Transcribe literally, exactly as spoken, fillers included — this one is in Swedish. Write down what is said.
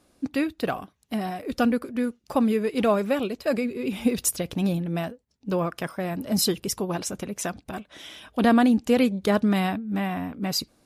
ut idag. Eh, utan du, du kommer ju idag i väldigt hög utsträckning in med då kanske en, en psykisk ohälsa till exempel. Och där man inte är riggad med, med, med